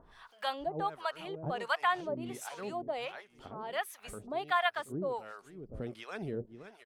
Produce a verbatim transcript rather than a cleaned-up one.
गंगटोक मधील पर्वतांवरील सूर्योदय फारच विस्मयकारक असतो.